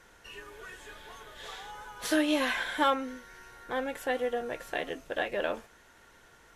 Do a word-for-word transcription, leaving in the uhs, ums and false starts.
So yeah, um, I'm excited, I'm excited, but I gotta